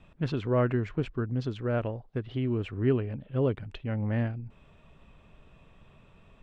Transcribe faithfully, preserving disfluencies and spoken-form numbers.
Missus Rogers whispered Missus Rattle that he was really an elegant young man.